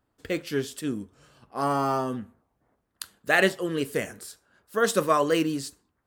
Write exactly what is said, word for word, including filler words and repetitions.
pictures too. Um, that is OnlyFans. First of all, ladies,